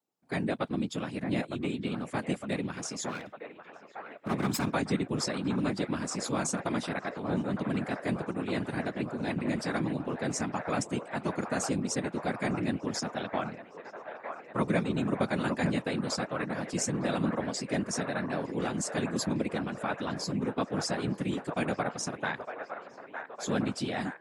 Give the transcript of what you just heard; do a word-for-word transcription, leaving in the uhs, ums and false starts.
akan dapat memicu lahirnya ide-ide inovatif dari mahasiswa. Program Sampah Jadi Pulsa ini mengajak mahasiswa serta masyarakat umum untuk meningkatkan kepedulian terhadap lingkungan dengan cara mengumpulkan sampah plastik atau kertas yang bisa ditukarkan dengan pulsa telepon. Program ini merupakan langkah nyata Indosat Orenda Hutchison dalam mempromosikan kesadaran daur ulang sekaligus memberikan manfaat langsung berupa pulsa intri kepada para peserta. Suandi Cia,